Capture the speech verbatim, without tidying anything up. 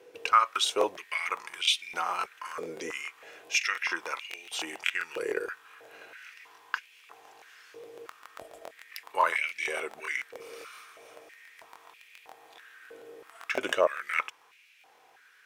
The top is filled, the bottom is not on the structure that holds the accumulator. Why have the added weight? To the car, not